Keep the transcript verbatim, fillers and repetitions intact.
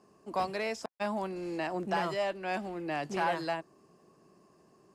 Un congreso, no es un, un taller, no, no es una charla. Mira.